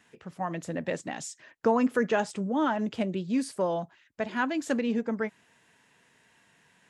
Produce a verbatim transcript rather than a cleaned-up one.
performance in a business. Going for just one can be useful, but having somebody who can bring